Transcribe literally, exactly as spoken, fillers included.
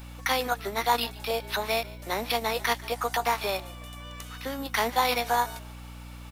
界のつながりって、それ、なんじゃないかってことだぜ。普通に考えれば、